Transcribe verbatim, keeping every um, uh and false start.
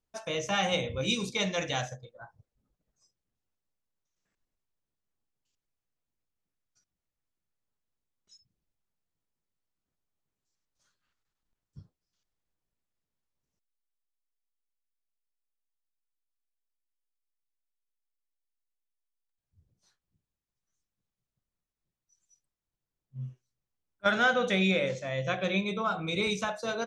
पैसा है वही उसके अंदर जा सकेगा। करना तो चाहिए ऐसा, ऐसा करेंगे तो मेरे हिसाब से अगर